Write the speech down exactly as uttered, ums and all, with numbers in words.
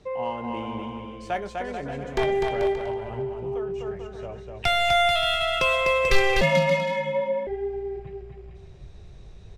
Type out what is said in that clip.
on the second string and then twelfth fret on the third string. So, so.